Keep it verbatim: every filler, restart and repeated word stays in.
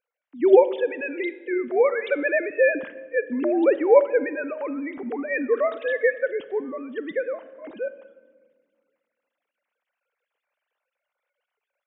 Juokseminen liittyy vuorille menemiseen. Et mulle juokseminen on niinku mun endurance ja kestävyyskunnon ja mikä se on.